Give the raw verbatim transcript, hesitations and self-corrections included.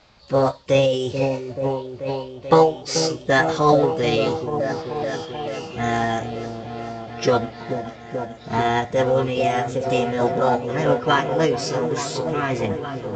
but the bolts that hold the uh, jump, uh, they're only uh, fifteen mil long, and they were quite loose, so it was surprising.